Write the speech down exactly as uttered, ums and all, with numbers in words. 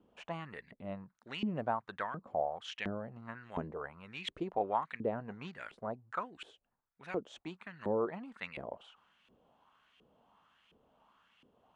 standing and leaning about the dark hall, staring and wondering, and these people walking down to meet us like ghosts, without speaking or anything else.